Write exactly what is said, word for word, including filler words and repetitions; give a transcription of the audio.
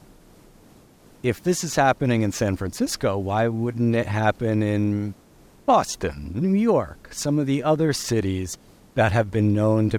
If this is happening in San Francisco, why wouldn't it happen in Boston, New York, some of the other cities that have been known to